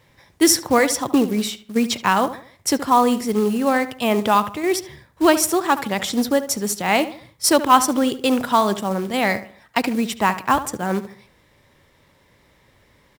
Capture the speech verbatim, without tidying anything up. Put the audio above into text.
This course helped me reach, reach out to colleagues in New York and doctors who I still have connections with to this day, so possibly in college while I'm there, I could reach back out to them